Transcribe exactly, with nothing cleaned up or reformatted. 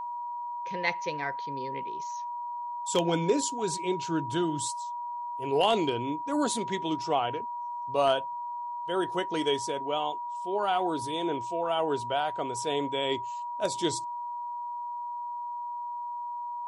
connecting our communities. So when this was introduced in London, there were some people who tried it, but very quickly they said, well, four hours in and four hours back on the same day, that's just